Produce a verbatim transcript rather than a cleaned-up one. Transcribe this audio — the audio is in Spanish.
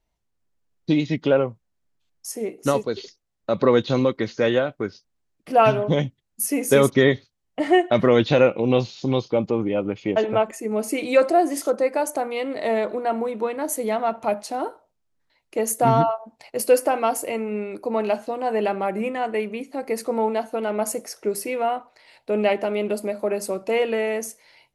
Sí, sí, claro. Sí, No, sí, sí. pues aprovechando que esté allá, pues Claro, sí, sí, tengo sí. que aprovechar unos, unos cuantos días de Al fiesta. máximo, sí. Y otras discotecas también, eh, una muy buena se llama Pacha, que está, Ujú. esto está más en, como en la zona de la Marina de Ibiza, que es como una zona más exclusiva, donde hay también los mejores hoteles.